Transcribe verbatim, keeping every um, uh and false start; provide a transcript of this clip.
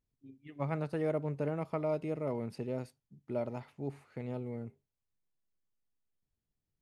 Y ir bajando hasta llegar a Punta Arenas, ojalá a tierra, weón. Sería, la verdad, uff, genial, weón.